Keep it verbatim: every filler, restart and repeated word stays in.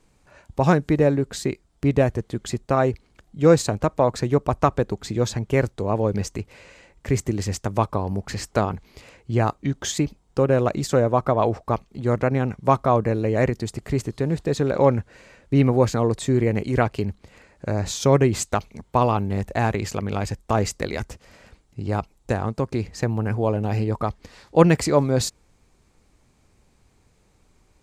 pahoinpidellyksi, pidätetyksi tai joissain tapauksissa jopa tapetuksi, jos hän kertoo avoimesti kristillisestä vakaumuksestaan. Ja yksi todella iso ja vakava uhka Jordanian vakaudelle ja erityisesti kristittyjen yhteisölle on viime vuosina ollut Syyrian ja Irakin äh, sodista palanneet ääri-islamilaiset taistelijat. Ja tämä on toki semmoinen huolenaihe, joka onneksi on myös